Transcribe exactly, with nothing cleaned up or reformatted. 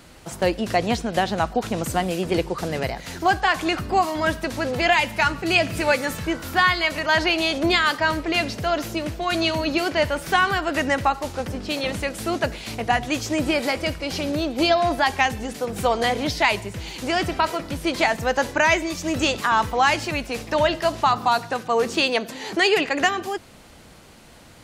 И, конечно, даже на кухне мы с вами видели кухонный вариант. Вот так легко вы можете подбирать комплект. Сегодня специальное предложение дня. Комплект штор «Симфония уюта». Это самая выгодная покупка в течение всех суток. Это отличная идея для тех, кто еще не делал заказ дистанционно. Решайтесь. Делайте покупки сейчас, в этот праздничный день, а оплачивайте их только по факту получения. Но, Юль, когда мы получим...